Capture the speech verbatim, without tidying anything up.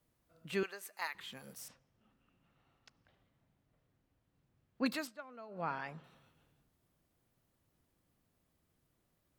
Judah's actions. We just don't know why.